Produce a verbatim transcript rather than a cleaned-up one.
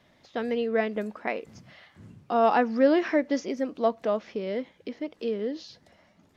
So many random crates. Uh, I really hope this isn't blocked off here. If it is,